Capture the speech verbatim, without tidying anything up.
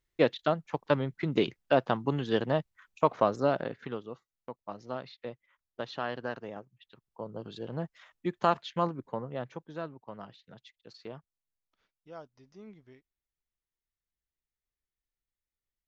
Bir açıdan çok da mümkün değil. Zaten bunun üzerine çok fazla e, filozof, çok fazla işte da şairler de yazmıştır bu konular üzerine. Büyük tartışmalı bir konu. Yani çok güzel bir konu aslında açıkçası ya. Ya dediğim gibi